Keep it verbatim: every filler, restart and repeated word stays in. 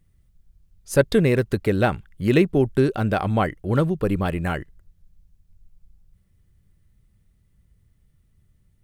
சற்று நேரத்துக்கெல்லாம் இலை போட்டு அந்த அம்மாள் உணவு பரிமாறினாள்.